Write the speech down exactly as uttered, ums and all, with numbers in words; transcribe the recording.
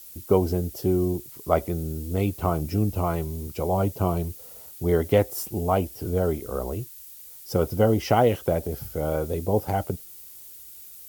it goes into, like in May time, June time, July time, where it gets light very early. So it's very shaykh that if uh, they both happen